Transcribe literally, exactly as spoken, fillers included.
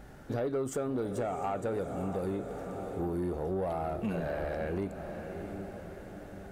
睇到相對之下亞洲日本隊會好啊，誒呢、嗯。呃